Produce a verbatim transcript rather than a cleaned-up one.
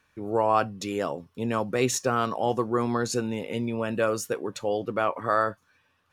raw deal, you know, based on all the rumors and the innuendos that were told about her.